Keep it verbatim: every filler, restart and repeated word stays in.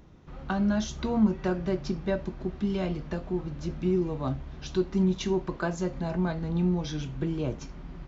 А на что мы тогда тебя покупляли, такого дебилова, что ты ничего показать нормально не можешь, блядь?